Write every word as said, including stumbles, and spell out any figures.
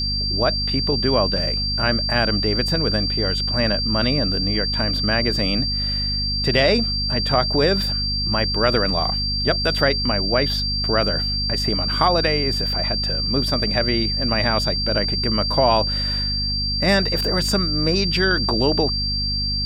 What People Do All Day. I'm Adam Davidson with N P R's Planet Money and the New York Times Magazine. Today, I talk with my brother-in-law. Yep, that's right, my wife's brother. I see him on holidays. If I had to move something heavy in my house, I bet I could give him a call. And if there was some major global